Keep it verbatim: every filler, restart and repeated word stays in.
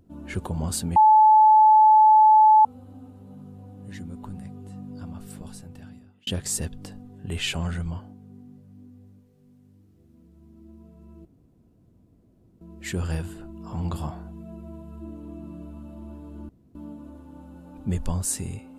Je commence mes... Je me connecte à ma force intérieure. J'accepte les changements. Je rêve en grand. Mes pensées